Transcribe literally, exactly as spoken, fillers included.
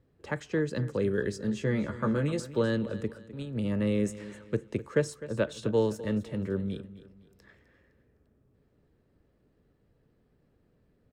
textures and flavors, ensuring a harmonious blend of the creamy mayonnaise with the crisp vegetables and tender meat.